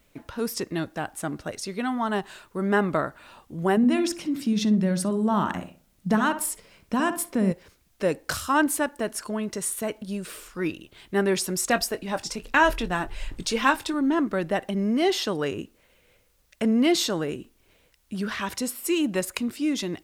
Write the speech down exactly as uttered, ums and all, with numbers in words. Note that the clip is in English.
Post-it note that someplace. You're going to want to remember, when there's confusion, there's a lie. That's that's the the concept that's going to set you free. Now, there's some steps that you have to take after that, but you have to remember that initially, initially, you have to see this confusion